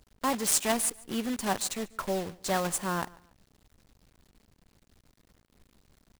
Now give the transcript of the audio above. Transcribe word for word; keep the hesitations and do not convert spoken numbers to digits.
My distress even touched her cold, jealous heart.